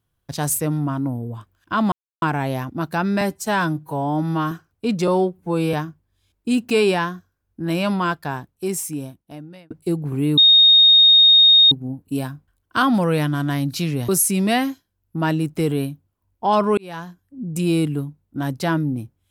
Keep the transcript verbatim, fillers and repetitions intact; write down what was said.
kachasị mma n'ụwa. A maara ya maka mmecha nke ọma, ije ụkwụ ya, ike ya na ịma ka esi eme egwuregwu ya. A mụrụ ya na Naịjirịa. Osimhen malitere ọrụ ya dị elu na Germany